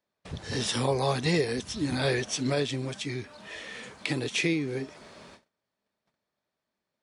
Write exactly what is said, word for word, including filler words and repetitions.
It's the whole idea. It's, you know, it's amazing what you can achieve.